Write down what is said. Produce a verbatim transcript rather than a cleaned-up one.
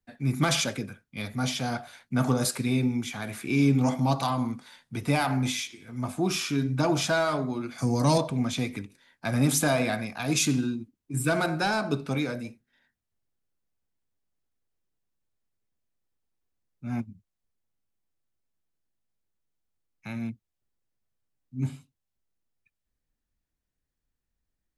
نتمشى كده يعني، نتمشى، ناكل ايس كريم، مش عارف ايه، نروح مطعم بتاع مش ما فيهوش دوشة والحوارات ومشاكل. انا نفسي يعني اعيش ال- الزمن ده بالطريقة دي. مم. مم.